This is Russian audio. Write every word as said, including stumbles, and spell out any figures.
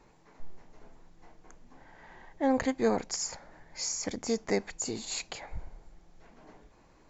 энгри бердс сердитые птички